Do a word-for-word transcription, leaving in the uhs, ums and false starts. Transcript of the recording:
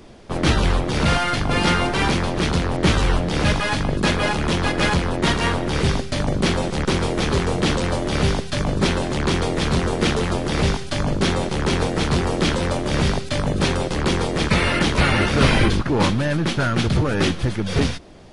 Man, it's time to play. Take a big